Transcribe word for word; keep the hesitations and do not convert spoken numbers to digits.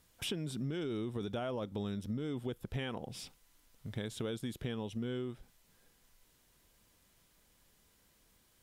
Options move, or the dialog balloons move with the panels. Okay, so as these panels move,